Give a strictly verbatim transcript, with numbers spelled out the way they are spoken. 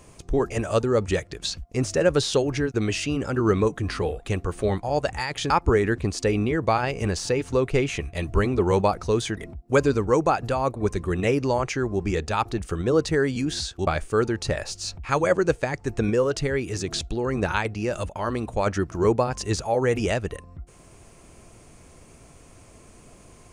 support, and other objectives. Instead of a soldier, the machine under remote control can perform all the actions. The operator can stay nearby in a safe location and bring the robot closer. Whether the robot dog with a grenade launcher will be adopted for military use will by further tests. However, the fact that the military is exploring the idea of arming quadruped robots is already evident.